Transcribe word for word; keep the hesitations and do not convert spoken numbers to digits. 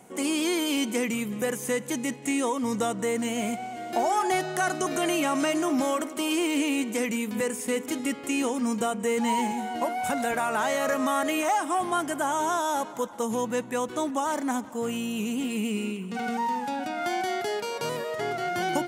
ਤੀ ਜਿਹੜੀ ਵਿਰਸੇ ਚ ਦਿੱਤੀ ਉਹਨੂੰ ਦਾਦੇ ਨੇ ਉਹਨੇ ਕਰ ਦੁਗਣੀਆਂ ਮੈਨੂੰ ਮੋੜਤੀ ਜਿਹੜੀ ਵਿਰਸੇ ਚ ਦਿੱਤੀ ਉਹਨੂੰ ਦਾਦੇ ਨੇ ਉਹ ਫੱਲੜ ਵਾਲਾ ਅਰਮਾਨ ਇਹੋ ਮੰਗਦਾ ਪੁੱਤ ਹੋਵੇ ਪਿਓ ਤੋਂ ਬਾਹਰ ਨਾ ਕੋਈ